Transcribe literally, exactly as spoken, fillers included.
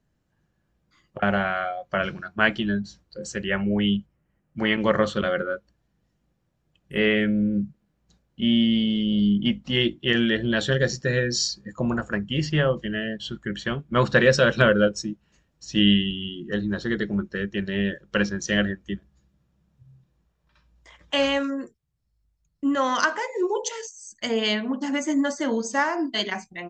para, para algunas máquinas. Entonces sería muy, muy engorroso, la verdad. Em, y, y ti- el gimnasio al que asistes es, es como una franquicia o tiene suscripción. Me gustaría saber, la verdad, si, si el gimnasio que te comenté tiene presencia en Argentina. Em, no, acá muchas, eh, muchas veces no se usa de las